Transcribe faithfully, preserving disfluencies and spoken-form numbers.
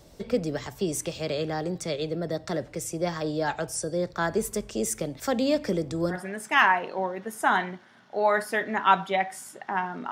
kadib xafiiska xeer ilaalinta ciidamada qalabka sida ayaa codsaday qaadista kiiskan fadhiyo kala duwan in the sky or the sun or certain objects um,